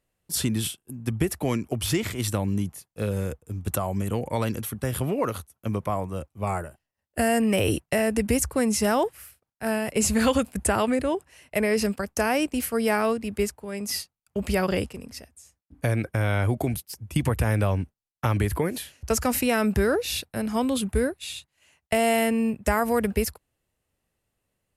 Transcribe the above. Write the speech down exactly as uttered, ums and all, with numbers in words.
zien. Dus de bitcoin op zich is dan niet uh, een betaalmiddel. Alleen het vertegenwoordigt een bepaalde waarde. Uh, nee, uh, de bitcoin zelf uh, is wel het betaalmiddel. En er is een partij die voor jou die bitcoins op jouw rekening zet. En uh, hoe komt die partij dan aan bitcoins? Dat kan via een beurs, een handelsbeurs. En daar worden bitcoins